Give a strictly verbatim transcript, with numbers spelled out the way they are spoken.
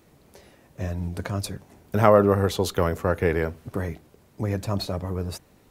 and the concert. And how are rehearsals going for Arcadia? Great. We had Tom Stopper with us.